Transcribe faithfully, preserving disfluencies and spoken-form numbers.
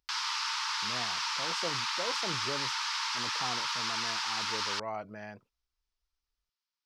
Man, throw some, throw some gems in the comments for my man Andre the Rod, man.